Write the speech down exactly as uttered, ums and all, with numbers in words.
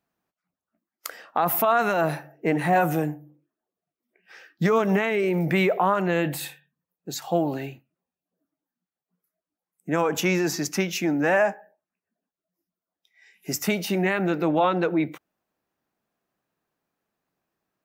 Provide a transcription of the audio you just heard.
Our Father in heaven, your name be honored as holy. You know what Jesus is teaching them there? He's teaching them that the one that we